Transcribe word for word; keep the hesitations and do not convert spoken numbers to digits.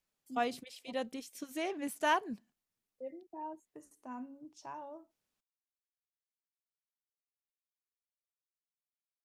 freue ich mich wieder, dich zu sehen. Bis dann. Ebenfalls. Bis dann. Ciao.